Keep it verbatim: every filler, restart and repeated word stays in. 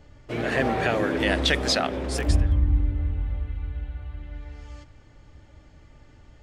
A Hemi-powered. Yeah, check this out. Six.